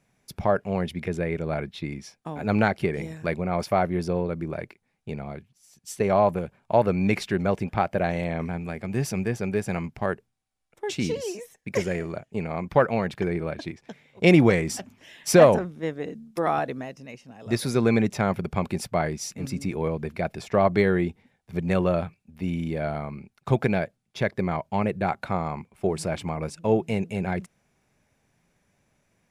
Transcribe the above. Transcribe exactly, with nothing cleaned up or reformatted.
it's part orange because I ate a lot of cheese. Oh, and I'm not kidding. Yeah. Like when I was five years old, I'd be like, you know, I'd say all the all the mixture melting pot that I am. I'm like, I'm this, I'm this, I'm this, and I'm part, part cheese, cheese because I ate a lot. You know, I'm part orange because I ate a lot of cheese. Anyways, so that's a vivid, broad imagination. I love. This it. was a limited time for the pumpkin spice M C T mm-hmm. oil. They've got the strawberry, the vanilla, the um, coconut. Check them out. Onnit dot com forward slash model. That's O N N I T.